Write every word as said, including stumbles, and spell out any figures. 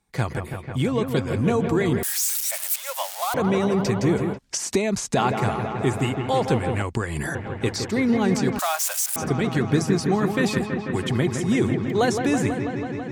Company. You look for the no-brainers. And if you have a lot of mailing to do, Stamps dot com is the ultimate no-brainer. It streamlines your processes to make your business more efficient, which makes you less busy.